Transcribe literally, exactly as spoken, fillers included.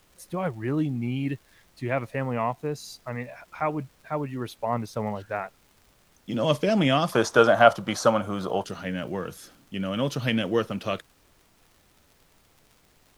do I really need to have a family office? I mean, how would how would you respond to someone like that? You know, a family office doesn't have to be someone who's ultra high net worth. You know, an ultra high net worth, I'm talking